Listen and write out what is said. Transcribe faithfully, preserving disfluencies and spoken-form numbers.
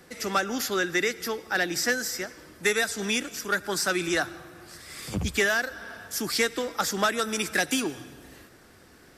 hecho mal uso del derecho a la licencia debe asumir su responsabilidad y quedar sujeto a sumario administrativo